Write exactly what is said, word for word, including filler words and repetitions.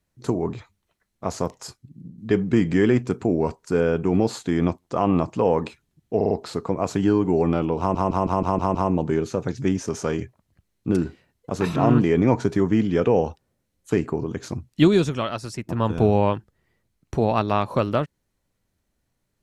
tåg. Alltså att det bygger ju lite på att eh, då måste ju något annat lag och också kom, alltså Djurgården eller han, han, han, han, han, han, Hammarby så faktiskt visar sig nu. Alltså mm. anledning också till att vilja dra frikortet liksom. Jo, jo såklart. Alltså sitter man att, på, på alla sköldar